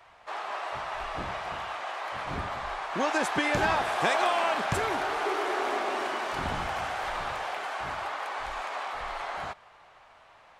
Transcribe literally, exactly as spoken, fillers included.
Will this be enough? Hang on!